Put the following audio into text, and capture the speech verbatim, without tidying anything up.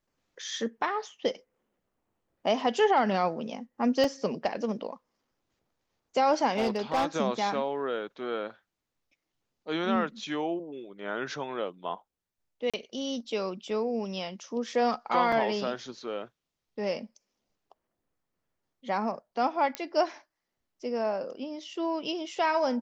十八岁，哎，还真是二零二五年。他们这次怎么改这么多？交响乐队钢琴家。哦、他叫肖瑞，对。呃，因为他是九五年生人嘛。嗯、对，一九九五年出生，二零三十岁。对。然后等会儿这个这个印书印刷问